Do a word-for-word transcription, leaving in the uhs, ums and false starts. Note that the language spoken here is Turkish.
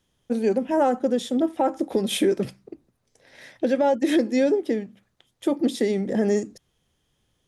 Özlüyordum. Her arkadaşımla farklı konuşuyordum. Acaba diyor- diyorum ki çok mu şeyim hani